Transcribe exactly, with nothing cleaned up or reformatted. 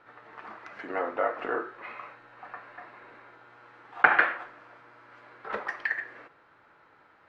female adapter.